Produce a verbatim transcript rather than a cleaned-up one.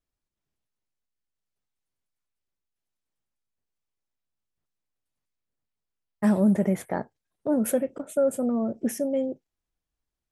あ、本当ですか。うん、それこそ、その、薄め